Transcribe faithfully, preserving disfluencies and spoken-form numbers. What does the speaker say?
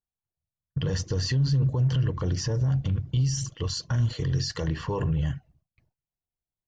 La estación se encuentra localizada en East Los Angeles, California.